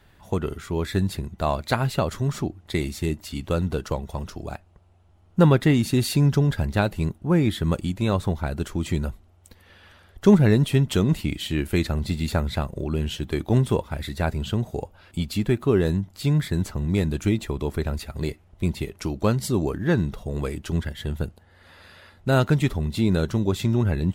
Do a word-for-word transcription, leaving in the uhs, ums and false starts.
或者说申请到扎孝充数这些极端的状况除外。那么这一些新中产家庭为什么一定要送孩子出去呢？中产人群整体是非常积极向上，无论是对工作还是家庭生活，以及对个人精神层面的追求都非常强烈，并且主观自我认同为中产身份。那根据统计呢，中国新中产人